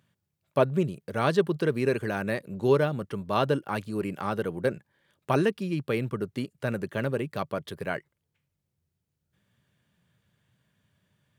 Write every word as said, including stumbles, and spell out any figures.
பத்மினி ராஜபுத்திர வீரர்களான கோரா மற்றும் பாதல் ஆகியோரின் ஆதரவுடன் பல்லக்கியைப் பயன்படுத்தி தனது கணவரை காப்பாற்றுகிறாள்.